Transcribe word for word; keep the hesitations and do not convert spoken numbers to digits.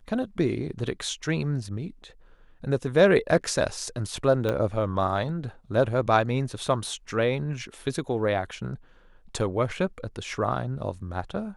Can it be that extremes meet, and that the very excess and splendor of her mind led her by means of some strange physical reaction to worship at the shrine of matter?